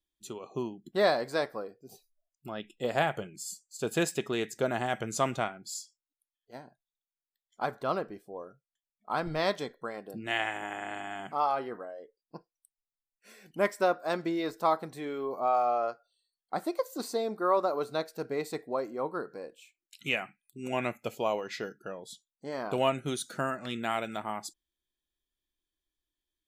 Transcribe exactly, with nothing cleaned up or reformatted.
to a hoop. Yeah, exactly. Like, it happens. Statistically, it's gonna happen sometimes. Yeah. I've done it before. I'm Magic, Brandon. Nah. Ah, oh, you're right. Next up, M B is talking to, uh, I think it's the same girl that was next to Basic White Yogurt Bitch. Yeah, one of the flower shirt girls. Yeah. The one who's currently not in the hospital.